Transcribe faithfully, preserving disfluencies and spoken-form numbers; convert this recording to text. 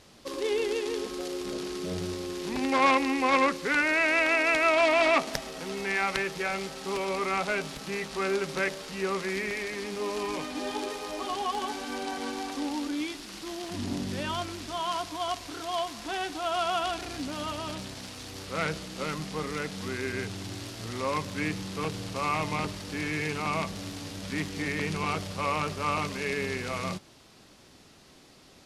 Mamma Lucia, ne avete ancora di quel vecchio vino? Turizzo è andato a provvederne. È sempre qui, l'ho visto stamattina vicino a casa mia.